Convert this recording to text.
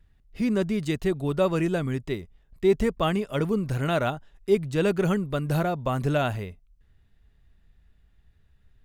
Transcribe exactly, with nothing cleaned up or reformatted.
ही नदी जेथे गोदावरीला मिळते, तेथे पाणी अडवून धरणारा एक जलग्रहण बंधारा बांधला आहे.